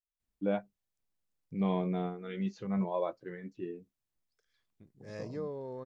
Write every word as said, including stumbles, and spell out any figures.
non, non inizio una nuova, altrimenti Eh, so, io